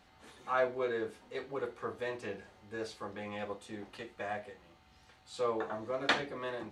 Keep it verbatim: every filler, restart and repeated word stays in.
I would have, it would have prevented this from being able to kick back at me. So I'm going to take a minute and